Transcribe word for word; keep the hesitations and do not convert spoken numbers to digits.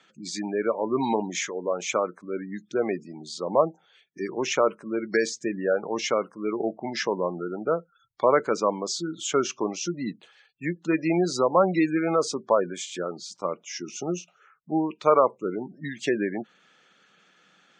izinleri alınmamış olan şarkıları yüklemediğimiz zaman e, o şarkıları besteleyen, o şarkıları okumuş olanların da para kazanması söz konusu değil. Yüklediğiniz zaman geliri nasıl paylaşacağınızı tartışıyorsunuz. Bu tarafların, ülkelerin